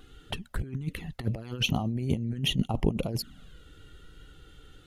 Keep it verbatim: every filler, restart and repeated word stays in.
König der Bayerischen Armee in München ab und als